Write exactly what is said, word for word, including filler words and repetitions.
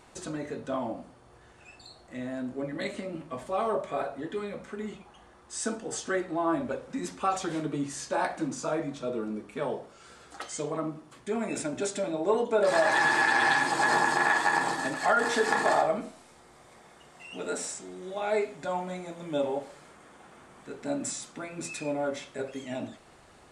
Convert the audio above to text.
to make a dome. And when you're making a flower pot, you're doing a pretty simple straight line, but these pots are going to be stacked inside each other in the kiln. So what I'm doing is I'm just doing a little bit of a, an arch at the bottom with a slight doming in the middle that then springs to an arch at the end.